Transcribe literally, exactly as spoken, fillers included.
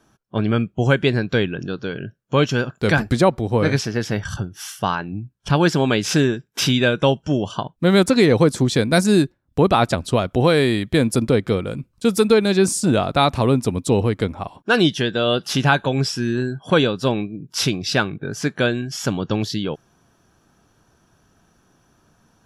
哦，你们不会变成对人就对了，不会觉得对比较不会那个谁谁谁很烦，他为什么每次提的都不好？没有没有，这个也会出现，但是不会把它讲出来，不会变成针对个人，就针对那件事啊，大家讨论怎么做会更好。那你觉得其他公司会有这种倾向的是跟什么东西有？